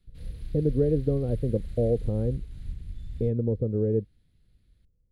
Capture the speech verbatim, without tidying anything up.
And the greatest donut, I think, of all time, and the most underrated,